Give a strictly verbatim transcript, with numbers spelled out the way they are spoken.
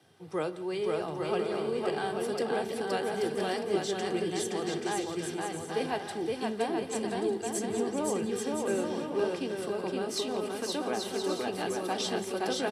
Broadway, Broadway Hollywood, and photography was the advantage to release modern life. They had to invent a new, it's a new role, uh, working for commercial photography, working as a fashion photographer.